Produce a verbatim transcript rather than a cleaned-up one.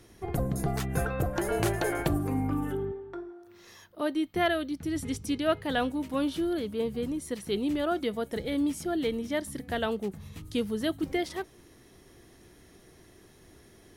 Auditeurs et auditrices du studio Kalangu, bonjour et bienvenue sur ce numéro de votre émission Le Niger sur Kalangu que vous écoutez chaque